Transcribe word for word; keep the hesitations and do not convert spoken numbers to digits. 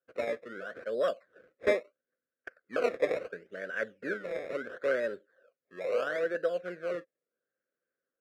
start to not show up. So, my Dolphins, man, I do not understand why the Dolphins won